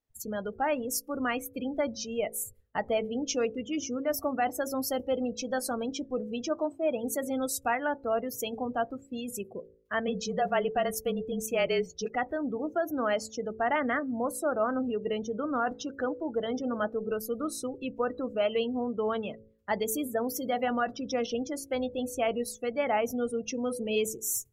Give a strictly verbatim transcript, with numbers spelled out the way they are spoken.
Acima do país por mais trinta dias. Até vinte e oito de julho, as conversas vão ser permitidas somente por videoconferências e nos parlatórios sem contato físico. A medida vale para as penitenciárias de Catanduvas, no oeste do Paraná, Mossoró, no Rio Grande do Norte, Campo Grande, no Mato Grosso do Sul e Porto Velho, em Rondônia. A decisão se deve à morte de agentes penitenciários federais nos últimos meses.